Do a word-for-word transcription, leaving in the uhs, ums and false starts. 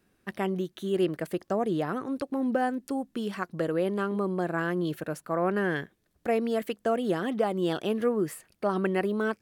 akan dikirim ke Victoria untuk membantu pihak berwenang memerangi virus corona. Premier Victoria Daniel Andrews telah menerima